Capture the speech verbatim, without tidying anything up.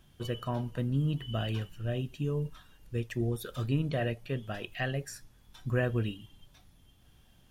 was accompanied by a video which was again directed by Alex Gregory.